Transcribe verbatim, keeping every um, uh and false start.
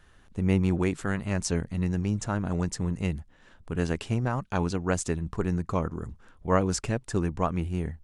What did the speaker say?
They made me wait for an answer, and in the meantime I went to an inn. But as I came out, I was arrested and put in the guard room, where I was kept till they brought me here.